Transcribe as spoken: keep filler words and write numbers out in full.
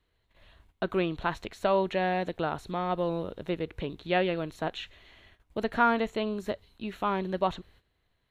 A green plastic soldier, the glass marble, a vivid pink yo-yo and such, were the kind of things that you find in the bottom